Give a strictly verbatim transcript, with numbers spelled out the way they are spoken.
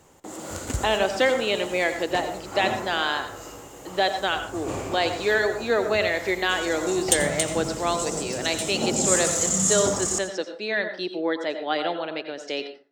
I don't know. Certainly in America, that that's not that's not cool. Like you're you're a winner. If you're not, you're a loser. And what's wrong with you? And I think it sort of instills this sense of fear in people, where it's like, well, I don't want to make a mistake.